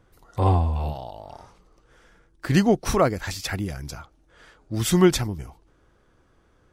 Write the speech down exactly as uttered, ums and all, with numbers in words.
아. 어. 그리고 쿨하게 다시 자리에 앉아 웃음을 참으며